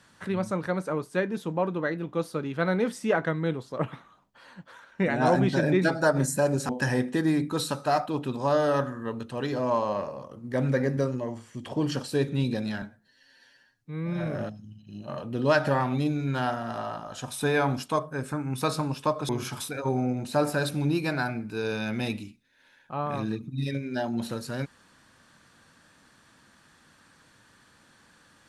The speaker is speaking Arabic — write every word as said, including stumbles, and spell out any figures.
اخري مثلا الخامس او السادس وبرضه بعيد القصه دي، فانا نفسي اكمله الصراحه. يعني هو لا انت انت بيشدني. ابدأ من السادس، انت هيبتدي القصة بتاعته تتغير بطريقة جامدة جدا في دخول شخصية نيجان يعني. امم. آه، دلوقتي عاملين آه، شخصية مشتق في مسلسل مشتق، وشخصية ومسلسل اسمه نيجان اند ماجي. اه. الاتنين مسلسلين